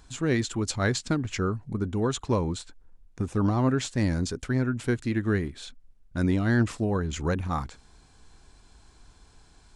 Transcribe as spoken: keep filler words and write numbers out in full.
is raised to its highest temperature with the doors closed, the thermometer stands at three hundred fifty degrees, and the iron floor is red hot.